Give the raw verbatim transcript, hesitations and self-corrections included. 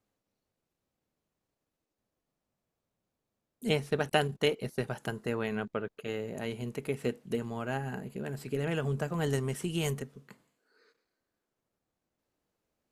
Ese es bastante, ese es bastante bueno porque hay gente que se demora, y que bueno, si quieres me lo juntas con el del mes siguiente, porque